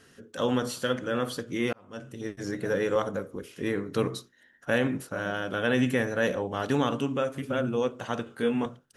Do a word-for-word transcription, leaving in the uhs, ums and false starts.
اول ما تشتغل تلاقي نفسك ايه عمال تهز كده ايه لوحدك وت- ايه وترقص. فاهم؟ فالاغاني دي كانت رايقه. وبعديهم على طول بقى في بقى اللي هو اتحاد القمه.